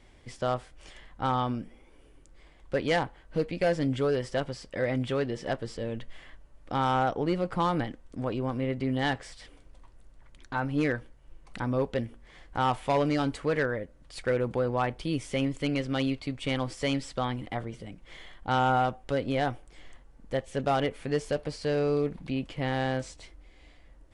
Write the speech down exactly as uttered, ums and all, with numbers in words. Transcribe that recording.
stuff. Um, but yeah, hope you guys enjoy this episode or enjoyed this episode. Uh, leave a comment what you want me to do next. I'm here. I'm open. Uh, follow me on Twitter at ScrotoBoyYT. Same thing as my YouTube channel, same spelling and everything. Uh, but yeah, that's about it for this episode. Bcast.